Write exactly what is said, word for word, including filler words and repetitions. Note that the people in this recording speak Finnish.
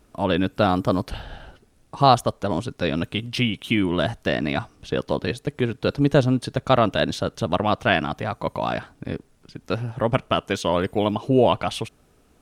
oli nyt antanut haastattelun sitten jonnekin G Q-lehteen, ja sieltä oltiin sitten kysytty, että mitä sä nyt sitten karanteenissa, että sä varmaan treenaat ihan koko ajan. Niin sitten Robert Pattinson oli kuulemma huokassu.